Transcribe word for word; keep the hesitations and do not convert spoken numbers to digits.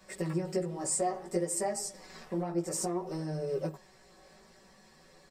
Portanto, deviam ter, um acesso, ter acesso a uma habitação uh,